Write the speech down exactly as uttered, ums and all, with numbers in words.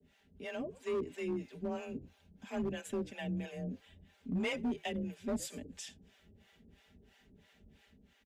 You know, the, the one hundred thirty-nine million may be an investment